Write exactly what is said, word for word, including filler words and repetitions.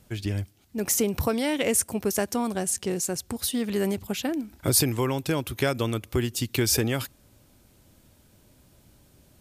je dirais. Donc c'est une première. Est-ce qu'on peut s'attendre à ce que ça se poursuive les années prochaines ? C'est une volonté, en tout cas, dans notre politique senior.